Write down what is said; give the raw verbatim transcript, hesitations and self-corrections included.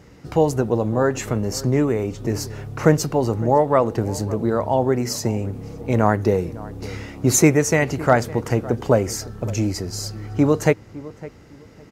Principles that will emerge from this new age, this principles of moral relativism that we are already seeing in our day. You see, this Antichrist will take the place of Jesus. He will take